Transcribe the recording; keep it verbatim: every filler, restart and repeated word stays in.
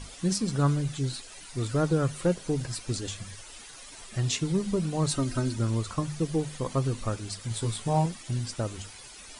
Missus Gummidge's was rather a fretful disposition, and she whimpered more sometimes than was comfortable for other parties in so small an establishment.